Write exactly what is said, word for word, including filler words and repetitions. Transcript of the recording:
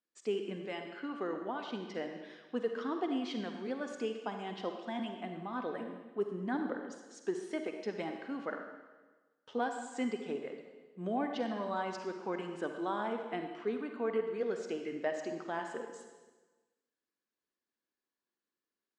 State in Vancouver, Washington, with a combination of real estate financial planning and modeling with numbers specific to Vancouver, plus syndicated, more generalized recordings of live and pre-recorded real estate investing classes.